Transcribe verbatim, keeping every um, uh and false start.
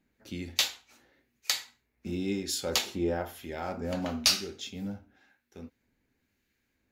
Aqui. Isso aqui é afiado, é uma guilhotina.